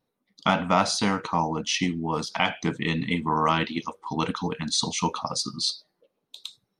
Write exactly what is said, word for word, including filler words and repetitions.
At Vassar College she was active in a variety of political and social causes.